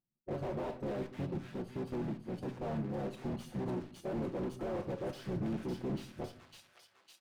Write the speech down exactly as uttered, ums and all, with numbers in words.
Osavaatajad pidustas ja selgitas ekraani ees kunstfilmi, mis täiendamispäevaga tasku viidi kunsta.